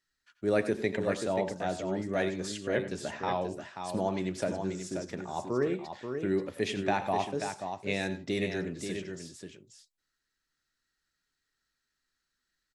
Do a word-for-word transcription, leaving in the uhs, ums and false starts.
We like to think of like ourselves think of as ourselves rewriting the script as to how, how small and medium-sized businesses, businesses can operate, can operate through efficient, through back, efficient office back office and data-driven decisions. Data-driven decisions.